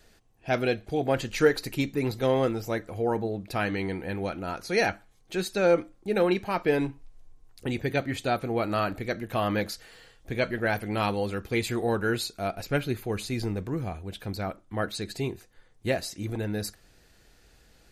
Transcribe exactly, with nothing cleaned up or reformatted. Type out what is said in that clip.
having to pull a bunch of tricks to keep things going. There's like the horrible timing and, and whatnot. So yeah, just, uh, you know, when you pop in and you pick up your stuff and whatnot, and pick up your comics, pick up your graphic novels, or place your orders, uh, especially for Season of the Bruja, which comes out March sixteenth. Yes, even in this